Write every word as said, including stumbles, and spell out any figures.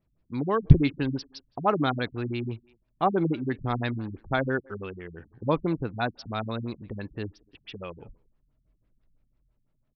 More patience, automatically automate your time and retire earlier. Welcome to That Smiling Dentist Show.